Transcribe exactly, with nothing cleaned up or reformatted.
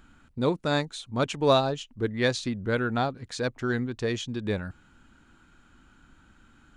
No thanks, much obliged, but guessed he'd better not accept her invitation to dinner.